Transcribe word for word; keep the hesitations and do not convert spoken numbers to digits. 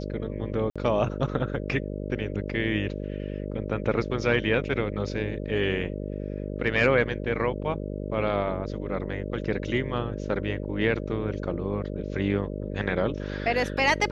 con un mundo acabado, que teniendo que vivir con tanta responsabilidad, pero no sé. Eh, primero, obviamente, ropa para asegurarme de cualquier clima, estar bien cubierto del calor, del frío en general. Pero espérate,